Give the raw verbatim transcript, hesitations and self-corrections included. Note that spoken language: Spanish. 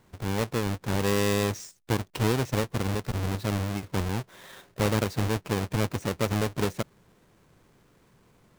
voy a preguntar es ¿por qué le estaba ocurriendo también a mi hijo, no? Por la razón de que él tenga que estar pasando por esta